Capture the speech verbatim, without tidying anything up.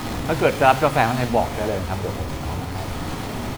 ถ้าเกิดจะรับกาแฟคนไทยบอกได้เลยครับเดี๋ยวผมเอามาให้